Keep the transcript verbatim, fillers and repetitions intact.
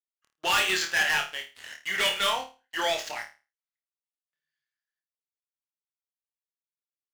Why isn't that happening? You don't know? You're all fired.